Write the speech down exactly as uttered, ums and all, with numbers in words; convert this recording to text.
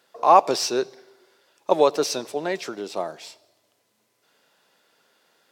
opposite of what the sinful nature desires.